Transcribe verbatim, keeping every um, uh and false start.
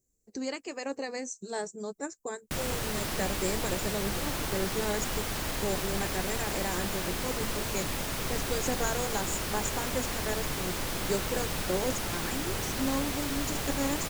Tuviera que ver otra vez las notas, cuánto me tardé para hacer la última, porque la última vez que corrí una carrera era antes de COVID, porque después cerraron las bastantes carreras por, yo creo, dos años, no hubo muchas carreras.